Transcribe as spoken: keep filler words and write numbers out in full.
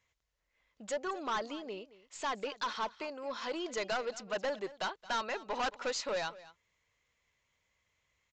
ਜਦੋਂ ਮਾਲੀ ਨੇ ਸਾਡੇ ਅਹਾਤੇ ਨੂੰ ਹਰੀ ਜਗ੍ਹਾ ਵਿੱਚ ਬਦਲ ਦਿੱਤਾ ਤਾਂ ਮੈਂ ਬਹੁਤ ਖੁਸ਼ ਹੋਇਆ।